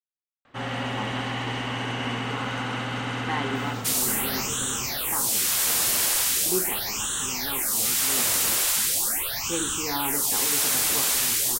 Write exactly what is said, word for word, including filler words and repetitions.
Päivä. Talvi. Lisätä hänen laukkujensa. Sen sijaan, että olisivat tuottaneet